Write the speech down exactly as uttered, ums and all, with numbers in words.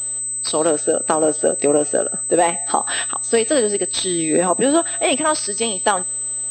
收垃圾、倒垃圾、丢垃圾了，对不对？好，好，所以这个就是一个制约哈。比如说，哎，你看到时间一到，